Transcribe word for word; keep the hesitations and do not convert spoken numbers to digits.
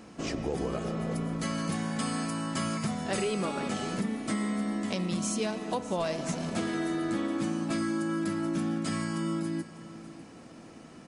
govora. Rimovanje. Emisija o poeziji.